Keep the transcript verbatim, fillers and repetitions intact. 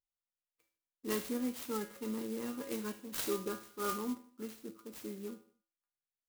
La direction à crémaillère est rattachée au berceau avant pour plus de précision.